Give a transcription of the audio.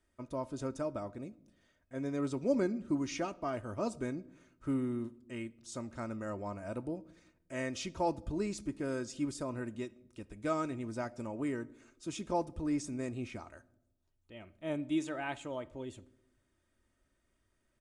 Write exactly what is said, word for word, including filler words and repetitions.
jumped off his hotel balcony. And then there was a woman who was shot by her husband who ate some kind of marijuana edible. And she called the police because he was telling her to get, get the gun and he was acting all weird. So she called the police and then he shot her. Damn. And these are actual like police